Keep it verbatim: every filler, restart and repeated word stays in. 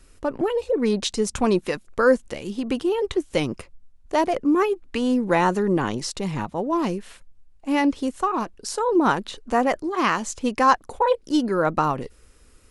But when he reached his twenty-fifth birthday, he began to think that it might be rather nice to have a wife. And he thought so much that at last he got quite eager about it.